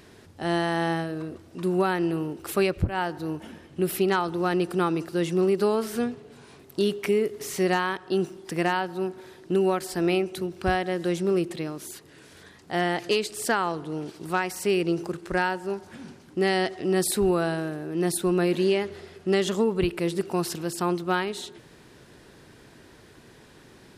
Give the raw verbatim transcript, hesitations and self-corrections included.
uh, do ano que foi apurado no final do ano económico dois mil e doze e que será integrado no orçamento para dois mil e treze. Uh, este saldo vai ser incorporado na, na, sua, na sua maioria nas rúbricas de conservação de bens